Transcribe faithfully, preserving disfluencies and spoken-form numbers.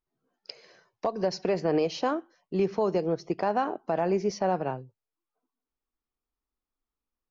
Poc després de néixer, li fou diagnosticada paràlisi cerebral.